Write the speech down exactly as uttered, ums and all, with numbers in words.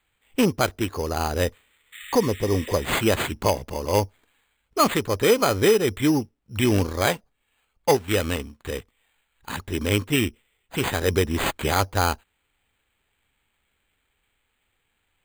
In particolare, come per un qualsiasi popolo, non si poteva avere più di un re, ovviamente, altrimenti si sarebbe rischiata